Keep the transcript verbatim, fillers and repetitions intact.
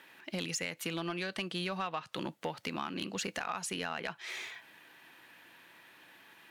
Eli se, että silloin on jotenkin jo havahtunut pohtimaan niin kuin sitä asiaa ja